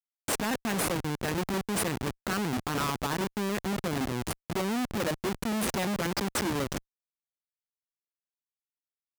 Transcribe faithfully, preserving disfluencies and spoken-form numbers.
Scott has stated that he can present with comment on all body care and cannabis. Then he put a fifteen step bunch of tools